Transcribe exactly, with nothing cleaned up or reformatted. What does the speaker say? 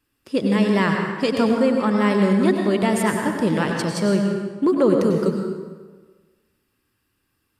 Hiện nay là hệ thống game online lớn nhất với đa dạng các thể loại trò chơi, mức đổi thưởng cực